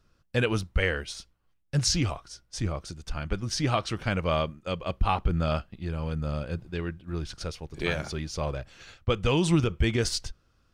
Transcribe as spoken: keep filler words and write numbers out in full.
and it was Bears and Seahawks. Seahawks at the time, but the Seahawks were kind of a a, a pop in the you know in the they were really successful at the time, yeah. So you saw that. But those were the biggest